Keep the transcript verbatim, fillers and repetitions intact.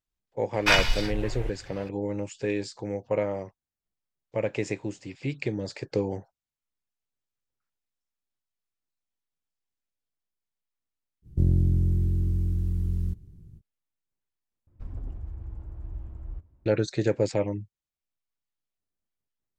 Ojalá también les ofrezcan algo bueno a ustedes como para, para que se justifique más que todo. Claro, es que ya pasaron.